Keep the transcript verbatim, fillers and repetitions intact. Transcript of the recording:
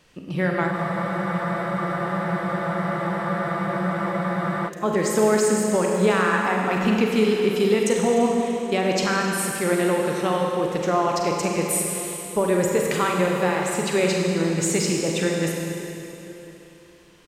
Here, Mark. Other sources, but yeah, um, I think if you if you lived at home, you had a chance if you're in a local club with the draw to get tickets. But it was this kind of uh, situation when you're in the city that you're in this